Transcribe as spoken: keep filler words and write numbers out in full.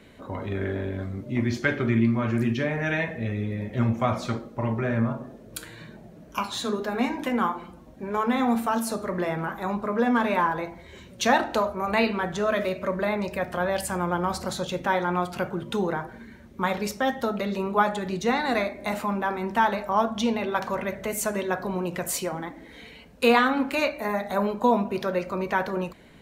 Il rispetto del linguaggio di genere è un falso problema? Assolutamente no, non è un falso problema, è un problema reale. Certo non è il maggiore dei problemi che attraversano la nostra società e la nostra cultura, ma il rispetto del linguaggio di genere è fondamentale oggi nella correttezza della comunicazione e anche eh, è un compito del Comitato Unico